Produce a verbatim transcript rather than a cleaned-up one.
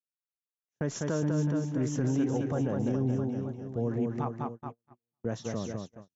Preston recently opened a new boribap restaurant.